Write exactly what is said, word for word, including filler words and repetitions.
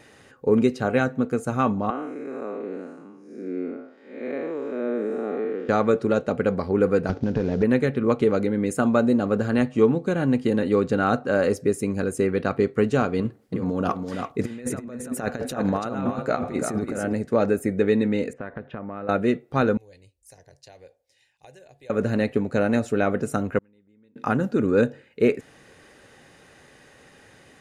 ඔවුන්ගේ චර්යාත්මක සහ මානව තුලත් අපිට බහුලව දක්නට ලැබෙන ගැටලුවක්. ඒ වගේම මේ සම්බන්ධයෙන් අවධානයක් යොමු කරන්න කියන යෝජනාත් එස් බී එස් සිංහල සේවයට අපේ ප්‍රජාවෙන් යොමු වුණා. ඉතින් මේ සම්බන්ධයෙන් සාකච්ඡා මාලාවක් අපි සිදු කරන්න හිතුවා. අද සිද්ධ වෙන්නේ මේ සාකච්ඡා මාලාවේ පළමුවැනි සාකච්ඡාව. අද අපි අවධානයක් යොමු කරන්නේ ඕස්ට්‍රේලියාවට සංක්‍රමණය වීමෙන් අනතුරුව ඒ